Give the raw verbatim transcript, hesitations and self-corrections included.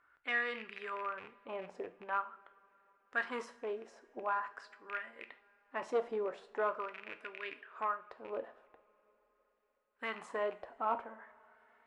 Arinbjorn answered not, but his face waxed red, as if he were struggling with a weight hard to lift. Then said to Otter,